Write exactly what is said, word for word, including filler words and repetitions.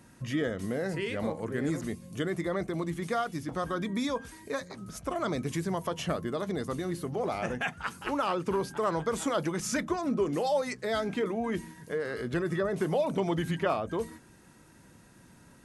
G M, sì, siamo oh, organismi vero. geneticamente modificati, si parla di bio e stranamente ci siamo affacciati dalla finestra, abbiamo visto volare un altro strano personaggio che secondo noi è anche lui eh, geneticamente molto modificato.